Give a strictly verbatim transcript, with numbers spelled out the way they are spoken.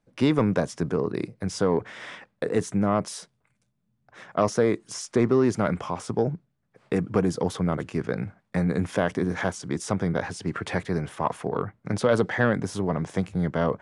gave him that stability. And so it's not, I'll say stability is not impossible, it, but it's also not a given. And in fact, it has to be, it's something that has to be protected and fought for. And so as a parent, this is what I'm thinking about